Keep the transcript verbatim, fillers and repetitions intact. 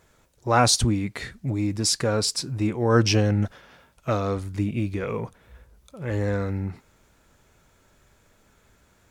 Last week, we discussed the origin of the ego, and